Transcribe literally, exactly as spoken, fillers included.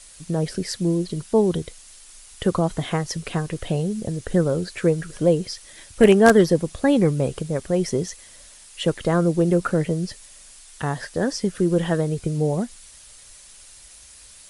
nicely smoothed and folded, took off the handsome counterpane and the pillows trimmed with lace, putting others of a plainer make in their places, shook down the window curtains, asked us if we would have anything more.